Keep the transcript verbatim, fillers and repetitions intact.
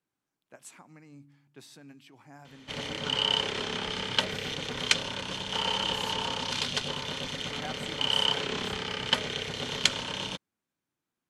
That's how many descendants you'll have in perhaps even